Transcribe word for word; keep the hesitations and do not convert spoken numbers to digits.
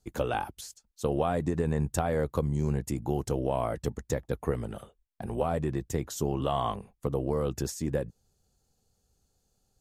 It collapsed. So why did an entire community go to war to protect a criminal? And why did it take so long for the world to see that